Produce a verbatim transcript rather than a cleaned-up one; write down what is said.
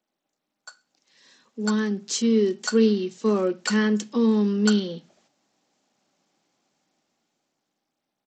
One, two, three, four, count on me.